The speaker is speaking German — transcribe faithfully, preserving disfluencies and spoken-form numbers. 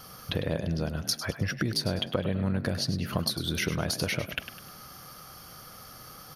konnte er in seiner zweiten Spielzeit bei den Monegassen die französische Meisterschaft.